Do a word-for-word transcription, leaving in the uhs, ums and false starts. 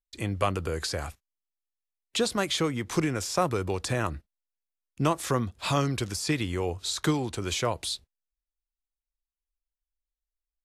in Bundaberg South. Just make sure you put in a suburb or town, not from home to the city or school to the shops.